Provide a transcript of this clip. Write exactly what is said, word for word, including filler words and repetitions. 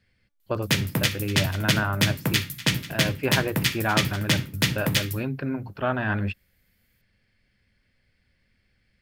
خططي المستقبلية، يعني أنا عن نفسي آآ في حاجات كتيرة عاوز أعملها في المستقبل، ويمكن من كترها أنا يعني مش